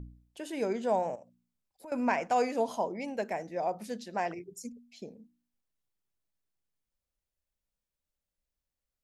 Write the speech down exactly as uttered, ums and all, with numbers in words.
就是有一种会买到一种好运的感觉，而不是只买了一个纪念品。